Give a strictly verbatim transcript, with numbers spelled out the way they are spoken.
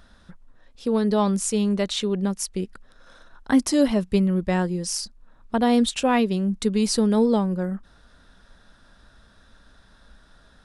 he went on, seeing that she would not speak. "I too have been rebellious, but I am striving to be so no longer.